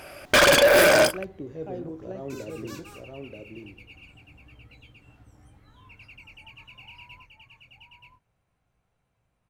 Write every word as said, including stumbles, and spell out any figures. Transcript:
I would like to have a look around Dublin. Look around Dublin.